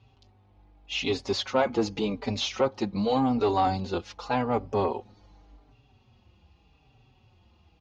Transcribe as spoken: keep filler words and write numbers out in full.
She is described as being constructed more on the lines of Clara Bow.